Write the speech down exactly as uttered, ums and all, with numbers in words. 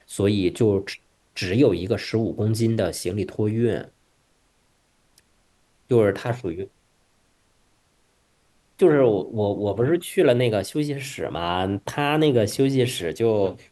所以就只只有一个十五公斤的行李托运，就是它属于。就是我我我不是去了那个休息室嘛，他那个休息室就